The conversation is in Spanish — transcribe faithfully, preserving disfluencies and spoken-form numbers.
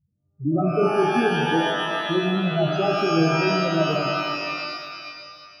Durante este tiempo fue un muchacho del reino de la